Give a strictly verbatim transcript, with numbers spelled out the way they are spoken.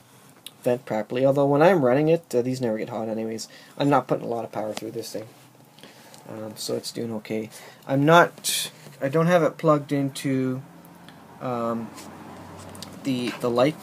vent properly. Although when I'm running it, uh, these never get hot anyways. I'm not putting a lot of power through this thing. Um, so it's doing okay. I'm not, I don't have it plugged into um, the, the light